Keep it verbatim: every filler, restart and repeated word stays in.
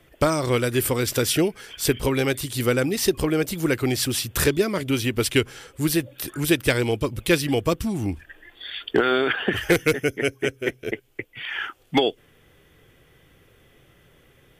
par la déforestation. Cette problématique, il va l'amener. Cette problématique, vous la connaissez aussi très bien, Marc Dauzier, parce que vous êtes, vous êtes carrément pas, quasiment papou, vous. Euh... bon.